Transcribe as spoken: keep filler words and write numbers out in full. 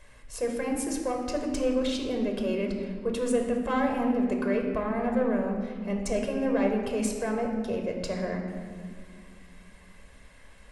Sir Francis walked to the table she indicated, which was at the far end of the great barn of a room, and taking the writing case from it, gave it to her.